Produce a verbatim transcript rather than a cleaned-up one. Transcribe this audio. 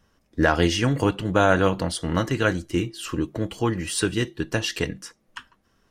La région retomba alors dans son intégralité sous le contrôle du soviet de Tachkent.